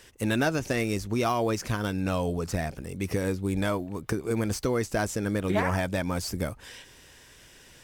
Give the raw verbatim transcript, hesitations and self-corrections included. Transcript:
And another thing is we always kind of know what's happening because we know when the story starts in the middle, yeah. you don't have that much to go.